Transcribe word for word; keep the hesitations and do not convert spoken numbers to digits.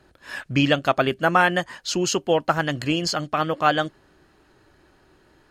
Bilang kapalit naman, susuportahan ng Greens ang panukalang